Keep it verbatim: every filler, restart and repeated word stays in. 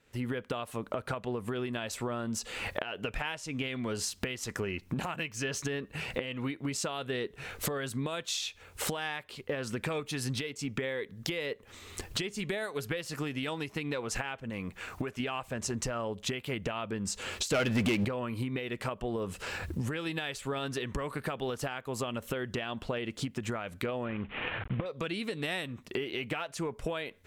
He ripped off a, a couple of really nice runs. Uh, the passing game was basically non-existent, and we, we saw that for as much flack as the coaches and J T Barrett get, J T Barrett was basically the only thing that was happening with the offense until J K. Dobbins started to get going. He made a couple of really nice runs and broke a couple of tackles on a third down play to keep the drive going. But but even then, it, it got to a point